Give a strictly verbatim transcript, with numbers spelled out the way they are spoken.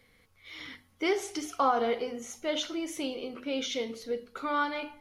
This disorder is especially seen in patients with chronic